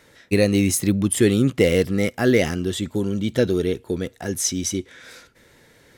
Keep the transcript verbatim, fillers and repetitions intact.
grandi distribuzioni interne alleandosi con un dittatore come al-Sisi.